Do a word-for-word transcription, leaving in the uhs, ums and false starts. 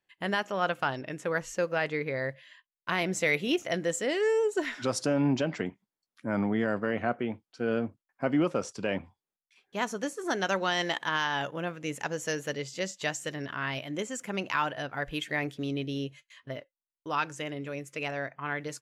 And that's a lot of fun. And so we're so glad you're here. I'm Sarah Heath, and this is Justin Gentry. And we are very happy to have you with us today. Yeah, so this is another one, uh, one of these episodes that is just Justin and I. And this is coming out of our Patreon community that logs in and joins together on our Discord